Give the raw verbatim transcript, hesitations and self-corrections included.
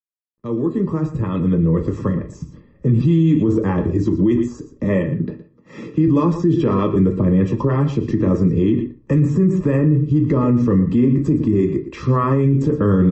A working-class town in the north of France, and he was at his wits' end. He'd lost his job in the financial crash of two thousand eight, and since then, he'd gone from gig to gig trying to earn